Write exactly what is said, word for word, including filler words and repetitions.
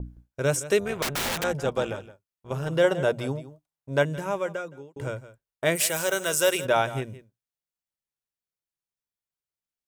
रस्ते में वॾा वॾा जबल, वहंदड़ नदियूं, नंढा वॾा ॻोठ ऐं शहर नज़र ईंदा आहिनि।